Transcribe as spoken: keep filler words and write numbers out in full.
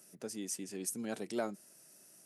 sí, sí, se viste muy arreglado.